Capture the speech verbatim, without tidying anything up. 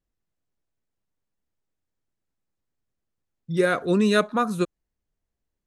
Ya onu yapmak zor.